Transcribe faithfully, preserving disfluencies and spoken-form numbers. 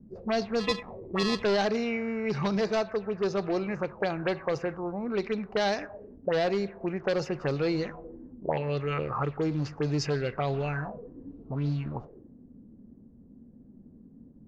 Match में तो पूरी तैयारी होने का तो कुछ ऐसा बोल नहीं सकते हंड्रेड परसेंट, लेकिन क्या है तैयारी पूरी तरह से चल रही है और हर कोई मुस्तैदी से डटा हुआ है। हम